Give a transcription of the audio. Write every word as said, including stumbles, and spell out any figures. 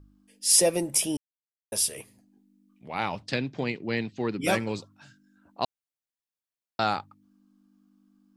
seventeen. Tennessee. Wow, ten-point win for the yep. Bengals. Uh,